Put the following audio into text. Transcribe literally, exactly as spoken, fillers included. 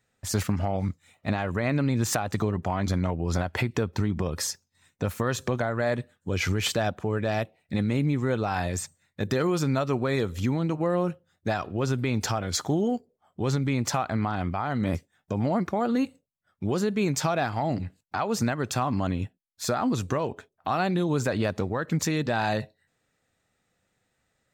from home, and I randomly decided to go to Barnes and Nobles, and I picked up three books. The first book I read was Rich Dad, Poor Dad, and it made me realize that there was another way of viewing the world that wasn't being taught in school, wasn't being taught in my environment, but more importantly, wasn't being taught at home. I was never taught money, so I was broke. All I knew was that you had to work until you died,